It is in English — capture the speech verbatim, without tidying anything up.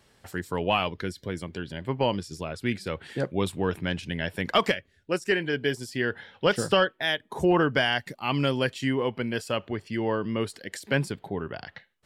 for a while because he plays on Thursday Night Football, misses last week, so yep. was worth mentioning, I think. Okay, let's get into the business here. Let's sure. start at quarterback. I'm going to let you open this up with your most expensive quarterback.